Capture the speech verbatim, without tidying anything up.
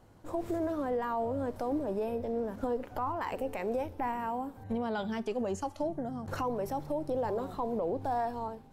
Hút nó nó hơi lâu, nó hơi tốn thời gian cho nên là hơi có lại cái cảm giác đau á. Nhưng mà lần hai chị có bị sốc thuốc nữa không? Không bị sốc thuốc, chỉ là nó không đủ tê thôi.